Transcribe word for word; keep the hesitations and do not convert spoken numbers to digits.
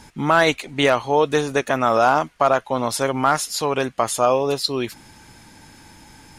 Mike viajó desde Canadá para conocer más sobre el pasado de su difunto.